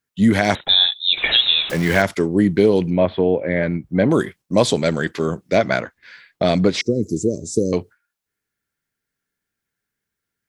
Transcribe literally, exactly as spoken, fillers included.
you have to, and you have to rebuild muscle and memory, muscle memory for that matter, um, but strength as well. So